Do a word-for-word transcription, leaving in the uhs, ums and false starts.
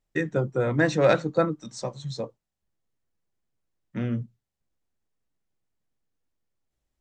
إيه انت أنت- ماشي، هو قال في القرن ال تسعتاشر صح. امم